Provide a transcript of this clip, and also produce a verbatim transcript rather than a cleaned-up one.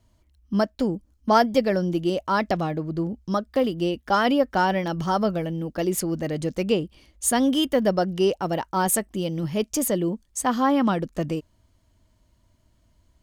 ಮತ್ತು ವಾದ್ಯಗಳೊಂದಿಗೆ ಆಟವಾಡುವುದು ಮಕ್ಕಳಿಗೆ ಕಾರ್ಯಕಾರಣ ಭಾವಗಳನ್ನು ಕಲಿಸುವುದರ ಜೊತೆಗೆ ಸಂಗೀತದ ಬಗ್ಗೆ ಅವರ ಆಸಕ್ತಿಯನ್ನು ಹೆಚ್ಚಿಸಲು ಸಹಾಯ ಮಾಡುತ್ತದೆ.